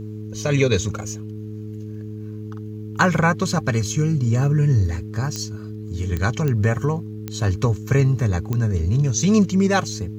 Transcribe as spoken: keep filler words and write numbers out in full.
salió de su casa. Al rato se apareció el diablo en la casa y el gato, al verlo, saltó frente a la cuna del niño sin intimidarse.